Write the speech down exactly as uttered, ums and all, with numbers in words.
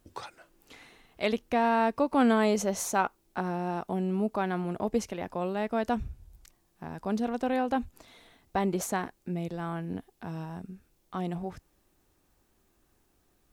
mukana? Elikkä kokonaisessa äh, on mukana mun opiskelijakollegoita äh, konservatoriolta. Bändissä meillä on äh, Aino Huht